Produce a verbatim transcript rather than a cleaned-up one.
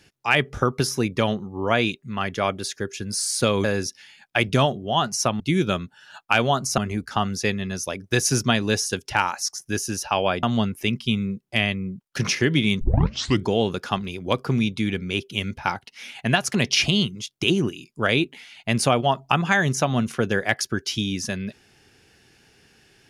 I purposely don't write my job descriptions so because I don't want someone to do them. I want someone who comes in and is like, this is my list of tasks. This is how I, someone thinking and contributing to the goal of the company. What can we do to make impact? And that's going to change daily, right? And so I want, I'm hiring someone for their expertise and